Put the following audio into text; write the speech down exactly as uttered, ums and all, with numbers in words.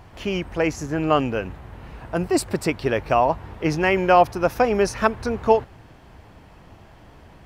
key places in London. And this particular car is named after the famous Hampton Court